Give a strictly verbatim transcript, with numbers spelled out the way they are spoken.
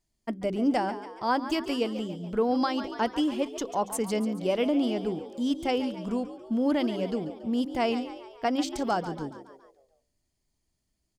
ಆದ್ದರಿಂದ ಆದ್ಯತೆಯಲ್ಲಿ ಬ್ರೋಮೈಡ್ ಅತಿ ಹೆಚ್ಚು ಆಕ್ಸಿಜನ್ ಎರಡನೆಯದು ಈಥೈಲ್ ಗ್ರೂಪ್ ಮೂರನೆಯದು ಮೀಥೈಲ್ ಕನಿಷ್ಠವಾದುದು.